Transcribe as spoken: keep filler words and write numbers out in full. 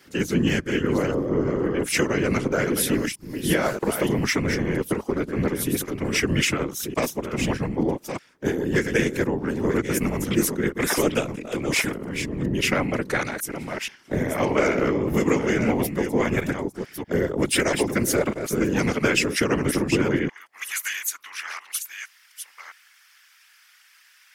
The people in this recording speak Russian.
Извини, перебиваю. Вчора я нагадаю всім, я просто вимушений переходити на російську, тому що Міша з паспортом можна було, як деякі роблять, говорити з ним англійською, перекладати, тому що Міша американець. Але вибрали мову спілкування таку. От вчора був концерт, я нагадаю, що вчора ми зробили